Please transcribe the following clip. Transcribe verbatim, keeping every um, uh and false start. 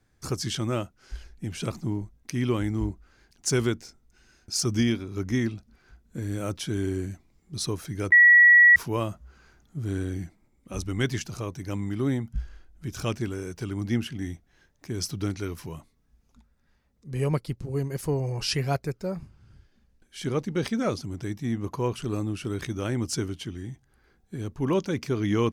חצי שנה המשכנו, כאילו היינו צוות סדיר, רגיל, עד שבסוף הגעתי רפואה, ואז באמת השתחררתי גם במילואים, והתחלתי את הלימודים שלי כסטודנט לרפואה. ביום הכיפורים, איפה שירתת? שירתי ביחידה, זאת אומרת, הייתי בכוח שלנו של היחידה עם הצוות שלי. הפעולות העיקריות